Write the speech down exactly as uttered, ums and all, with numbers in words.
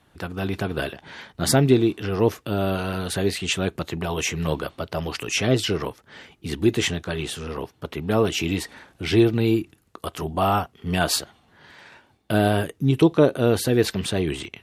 и так далее, и так далее. На самом деле жиров э, советский человек потреблял очень много, потому что часть жиров, избыточное количество жиров, потребляла через жирные отруба мяса. Э, не только э, в Советском Союзе.